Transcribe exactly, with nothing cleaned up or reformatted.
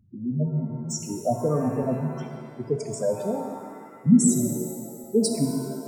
Ce qui est encore une thérapie, peut-être que ça va faire, mais c'est, est-ce que